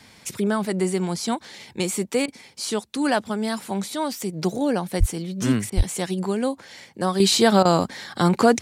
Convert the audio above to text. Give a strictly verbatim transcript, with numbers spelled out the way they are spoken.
exprimer en fait des émotions, mais c'était surtout la première fonction, c'est drôle en fait, c'est ludique, mmh. c'est, c'est rigolo d'enrichir euh, un code